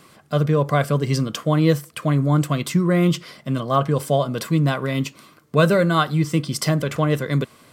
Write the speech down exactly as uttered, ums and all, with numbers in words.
Other people probably feel that he's in the twentieth, twenty-one, twenty-two range, and then a lot of people fall in between that range. Whether or not you think he's tenth or twentieth or in between,